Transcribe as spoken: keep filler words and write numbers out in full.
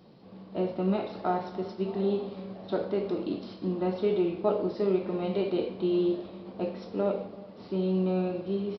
As the maps are specifically structured to each industry, the report also recommended that they explore synergies